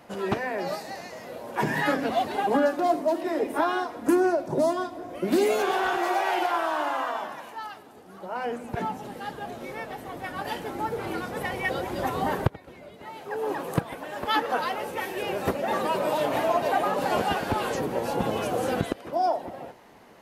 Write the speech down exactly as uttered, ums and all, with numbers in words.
Yes. Vous la dansez, ok. un, deux, trois. Viva Rueda! Nice. Bon.